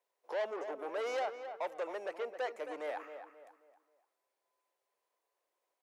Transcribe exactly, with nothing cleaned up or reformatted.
قاموا الهجومية أفضل منك أنت كجناح.